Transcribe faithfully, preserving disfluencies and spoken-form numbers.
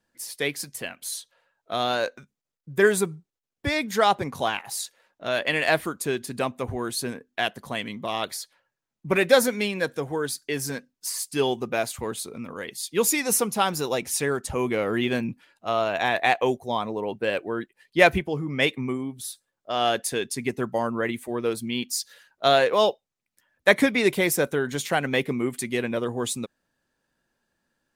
stakes attempts. Uh, there's a big drop in class uh, in an effort to, to dump the horse in, at the claiming box, but it doesn't mean that the horse isn't still the best horse in the race. You'll see this sometimes at like Saratoga or even uh, at, at Oaklawn a little bit, where you have people who make moves uh, to, to get their barn ready for those meets. Uh, well, that could be the case that they're just trying to make a move to get another horse in the